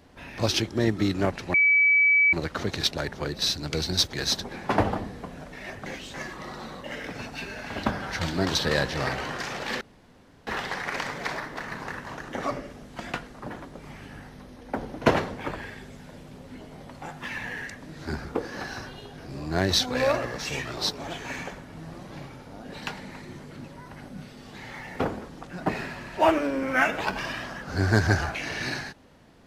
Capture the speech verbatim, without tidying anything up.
Bostwick may be not one of the quickest lightweights in the business, but tremendously agile. Nice way out of the performance. One.